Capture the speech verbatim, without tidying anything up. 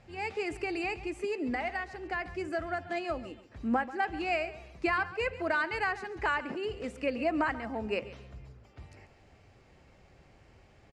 ये कि इसके लिए किसी नए राशन कार्ड की जरूरत नहीं होगी। मतलब ये कि आपके पुराने राशन कार्ड ही इसके लिए मान्य होंगे।